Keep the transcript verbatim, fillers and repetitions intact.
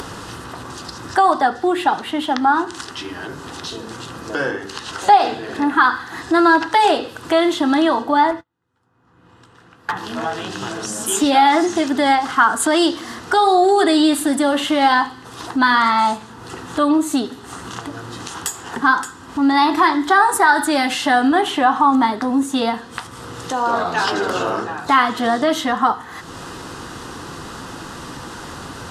够的部首是什么？背。背，很好。那么背跟什么有关？钱，对不对？好，所以购物的意思就是买东西。好，我们来看张小姐什么时候买东西？打折。打折的时候。